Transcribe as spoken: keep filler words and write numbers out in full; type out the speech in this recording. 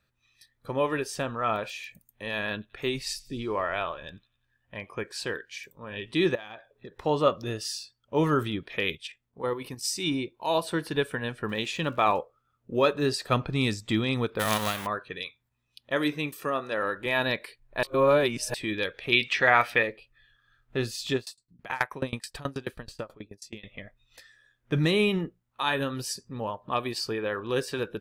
come over to SEMrush and paste the U R L in and click search. When I do that, it pulls up this overview page where we can see all sorts of different information about what this company is doing with their online marketing. Everything from their organic S E O to their paid traffic. There's just backlinks, tons of different stuff we can see in here. The main items, well, obviously they're listed at the